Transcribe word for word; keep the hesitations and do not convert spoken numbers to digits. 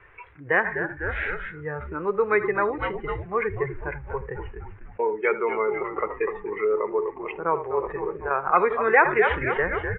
Да? Ясно. Ну, думаете, научитесь? Можете работать? Ну, я думаю, это в процессе уже работать можно. Работать, да. А вы с нуля пришли, да?